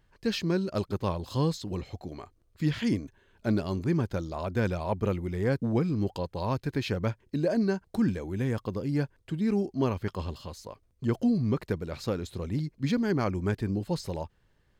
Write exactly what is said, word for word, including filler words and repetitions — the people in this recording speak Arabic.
تشمل القطاع الخاص والحكومة، في حين أن أنظمة العدالة عبر الولايات والمقاطعات تتشابه، إلا أن كل ولاية قضائية تدير مرافقها الخاصة. يقوم مكتب الإحصاء الأسترالي بجمع معلومات مفصلة